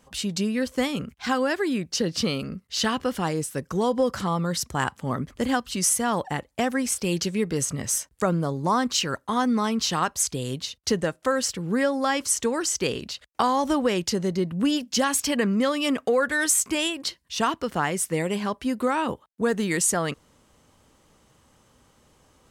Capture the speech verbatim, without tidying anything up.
you do your thing, however you cha-ching. Shopify is the global commerce platform that helps you sell at every stage of your business. From the launch your online shop stage to the first real-life store stage, all the way to the did we just hit a million orders stage. Shopify's there to help you grow. Whether you're selling